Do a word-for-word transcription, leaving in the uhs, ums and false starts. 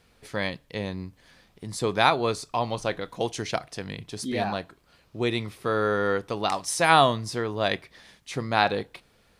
different. And and so that was almost like a culture shock to me, just being yeah. like waiting for the loud sounds or like traumatic